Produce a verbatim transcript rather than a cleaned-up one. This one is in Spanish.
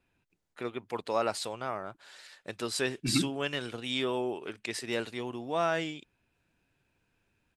creo que por toda la zona, ¿verdad? Entonces Ujú. suben el río, el que sería el río Uruguay,